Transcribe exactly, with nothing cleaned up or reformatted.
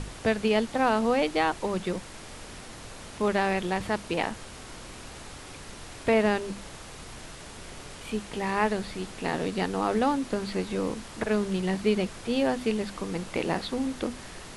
¿Perdía el trabajo ella o yo por haberla sapeado? Pero sí, claro, sí, claro, ella no habló, entonces yo reuní las directivas y les comenté el asunto.